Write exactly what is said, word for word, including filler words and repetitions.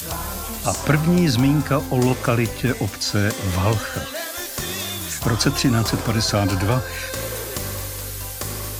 A první zmínka o lokalitě obce Valcha. V roce třináct set padesát dva